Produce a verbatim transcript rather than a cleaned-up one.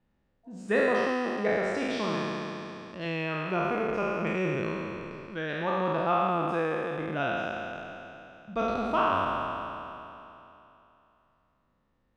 זהו, יחסית שונה. ואפילו קצת מעבר, ומאוד מאוד אהבנו את זה בגלל זה. בתקופה